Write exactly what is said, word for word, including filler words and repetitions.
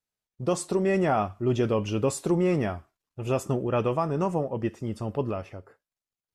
Do strumienia, ludzie dobrzy, do strumienia! Wrzasnął uradowany nową obietnicą Podlasiak.